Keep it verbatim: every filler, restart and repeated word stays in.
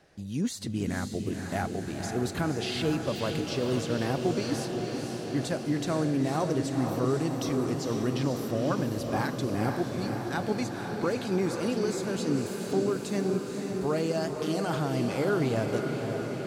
used to be an Applebee, Applebee's. It was kind of the shape of like a Chili's or an Applebee's. You're, te- you're telling me now that it's reverted to its original form and is back to an Applebee, Applebee's? Breaking news. Any listeners in the Fullerton, Brea, Anaheim area that